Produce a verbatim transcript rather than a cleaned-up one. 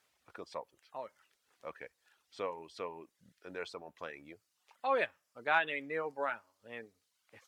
A consultant. Oh, yeah. Okay. So, so, and there's someone playing you? Oh, yeah. A guy named Neil Brown. And if